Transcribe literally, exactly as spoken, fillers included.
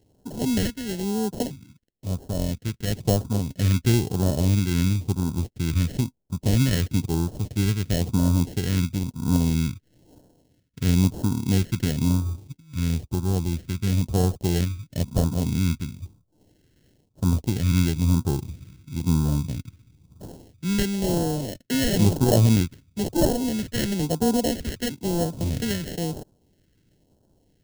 Hvordan er det overhovedet? Altså, det er et godt spørgsmål. Er han død, eller er han levende? Fordi hvis det er hans børneasenbrød, så siger det faktisk noget, han ser en bil med en med sit andet spiller og løse. Det er, han prøver at skrive, at der er om i en bil. Så måske er han i virkeligheden død i den lange dag. Men øh... Måske er han ikke. Måske er han ikke, men det er det, der er bestemt,